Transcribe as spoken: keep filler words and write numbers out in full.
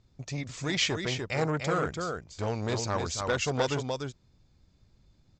Free shipping and returns. Don't miss our special Mother's